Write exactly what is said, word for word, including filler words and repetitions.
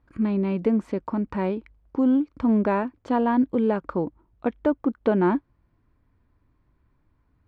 बाख्नायनाय दोंसे खन्थाइ कुल थंगा चालान उल्लाखौ अट्टकुट्टना